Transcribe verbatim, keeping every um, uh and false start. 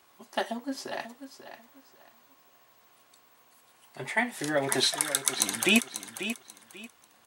What the hell is that? What's that? What's that? I'm trying to figure out what this beep beep beep